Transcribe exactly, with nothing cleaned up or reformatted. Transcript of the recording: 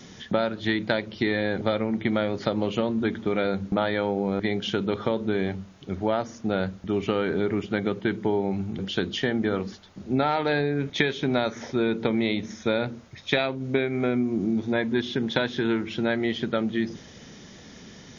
Bardziej takie warunki mają samorządy, które mają większe dochody własne, dużo różnego typu przedsiębiorstw. No ale cieszy nas to miejsce. Chciałbym w najbliższym czasie, żeby przynajmniej się tam gdzieś